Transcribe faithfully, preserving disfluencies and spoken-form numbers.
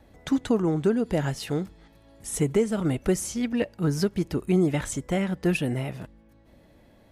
tout au long de l'opération, c'est désormais possible aux hôpitaux universitaires de Genève.